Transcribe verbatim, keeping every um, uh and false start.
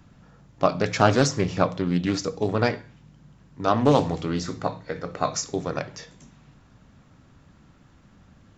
but the charges may help to reduce the overnight number of motorists who park at the parks overnight.